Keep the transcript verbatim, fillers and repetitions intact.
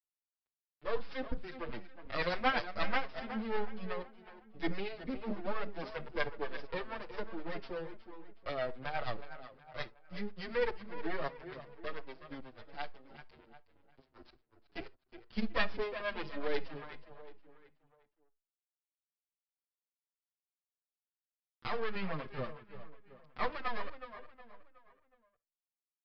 No sympathy for me. And I'm not, I'm not sitting here, you know, demeaning people who want to feel sympathetic for this. Everyone except for Rachel uh, Maddow. Like, you, you made a career up here in front of this dude who's attacking me. Keep that same energy, Rachel. I wouldn't even want to talk. I wouldn't want to